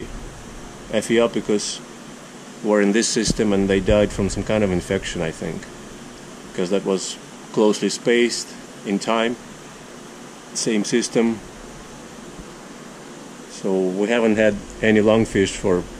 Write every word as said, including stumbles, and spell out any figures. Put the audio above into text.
F E up because were in this system and they died from some kind of infection, I think, because that was closely spaced in time, same system. So we haven't had any lungfish for